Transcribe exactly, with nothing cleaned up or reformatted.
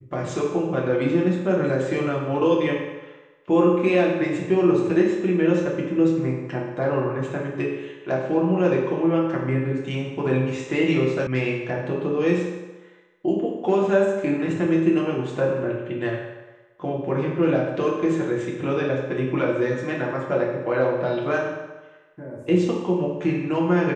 Pasó con WandaVision es una relación amor-odio, porque al principio los tres primeros capítulos me encantaron, honestamente, la fórmula de cómo iban cambiando el tiempo, del misterio, o sea, me encantó todo eso. Hubo cosas que honestamente no me gustaron al final, como por ejemplo el actor que se recicló de las películas de X-Men, nada más para que fuera un tal raro. Ah, sí. Eso como que no me